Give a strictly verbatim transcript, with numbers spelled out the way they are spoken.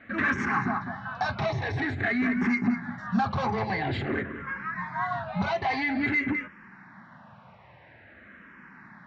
Akose sister yinti na ko Roma ya sore. Brother yinti